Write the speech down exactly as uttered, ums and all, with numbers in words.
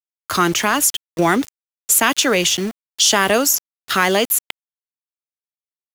contrast, warmth, saturation, shadows, highlights,